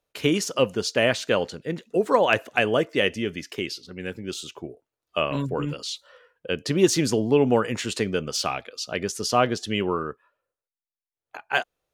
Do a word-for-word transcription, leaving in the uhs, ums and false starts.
case of the Stash skeleton. And overall, I I like the idea of these cases. I mean, I think this is cool uh, mm-hmm. for this. Uh, to me, it seems a little more interesting than the sagas. I guess the sagas to me were... I,